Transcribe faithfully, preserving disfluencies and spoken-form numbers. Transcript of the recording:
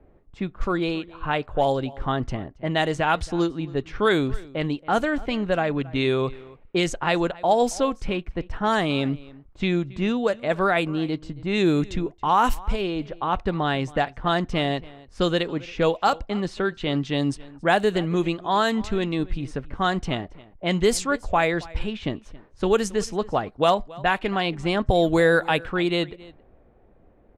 to create high quality content. And that is absolutely the truth. And the other thing that I would do is I would also take the time to do whatever I needed to do to off-page optimize that content so that it would show up in the search engines rather than moving on to a new piece of content. And this requires patience. So what does this look like? Well, back in my example where I created